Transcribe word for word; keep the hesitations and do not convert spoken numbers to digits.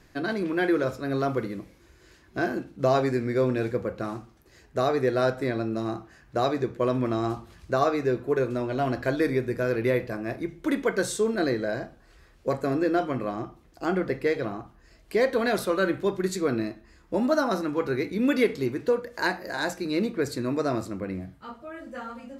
ஏன்னா நீங்கள் முன்னாடி உள்ள வசனங்கள்லாம் படிக்கணும். தாவீது மிகவும் நெருக்கப்பட்டான், தாவீது எல்லாத்தையும் இழந்தான், தாவீது புலம்புனான், தாவீது கூட இருந்தவங்கெல்லாம் அவனை கல்லெறிகிறதுக்காக ரெடி ஆகிட்டாங்க. இப்படிப்பட்ட சூழ்நிலையில் ஒருத்தன் வந்து என்ன பண்ணுறான், ஆண்டவர்கிட்ட கேட்குறான். கேட்டவுடனே அவர் சொல்கிறார், இப்போ பிடிச்சிக்குவேன்னு. ஒன்பதாம் வசனம் போட்டிருக்கு. Immediately without asking any question. ஒன்பதாம் வசனம் படிங்க. அப்பொழுது தாவீது